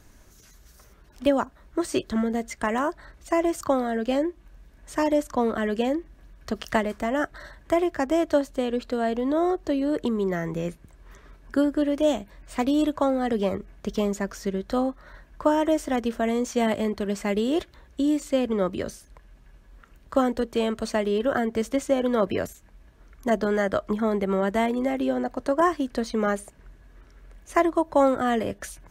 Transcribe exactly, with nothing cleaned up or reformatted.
では、もし友達から사레스 con alguien、사레스 con alguienと聞かれたら、誰かデートしている人はいるのという意味なんです。Google でsalir con alguienって検索すると、¿Cuál es la diferencia entre salir y ser novios? ¿Cuánto tiempo salir antes de ser novios? などなど日本でも話題になるようなことがヒットします。Salgo con Alex